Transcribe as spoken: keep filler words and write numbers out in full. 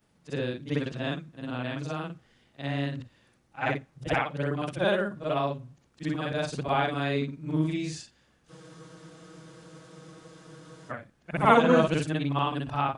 to give it to them and not Amazon. And I doubt they're much better, but I'll do my best to buy my movies. Right. I don't know if there's going to be mom and pop